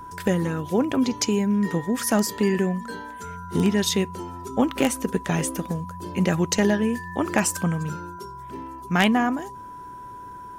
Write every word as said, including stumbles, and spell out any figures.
Quelle rund um die Themen Berufsausbildung, Leadership und Gästebegeisterung in der Hotellerie und Gastronomie. Mein Name